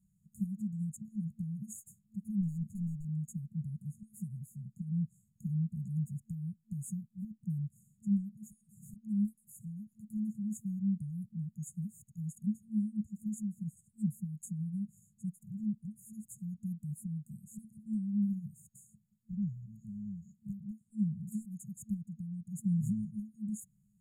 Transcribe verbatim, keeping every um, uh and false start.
Gerade die jetzt auch noch da ist, da kann man die Kinderwunderzeiten deutlich besser helfen, kann, kann bei denen sich da besser widmen. Und ich habe eine Frage, die kann ich loswerden bei Markus Hecht. Er ist Ingenieur und Professor für Schienenfahrzeuge, sitzt auch im Aufsichtsrat der B V G. Schönen guten Morgen, Herr Hecht. Sie als Experte, dauert das nun so lange, bis